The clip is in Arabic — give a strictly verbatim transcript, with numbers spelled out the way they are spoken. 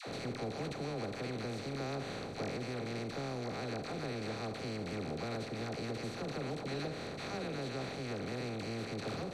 وكوتشوا وكريم بنزيما وإيدر ميليتاو على أمل اللحاق بالمباراة النهائية السنة المقبلة حال نجاح الميرينجي في تخطي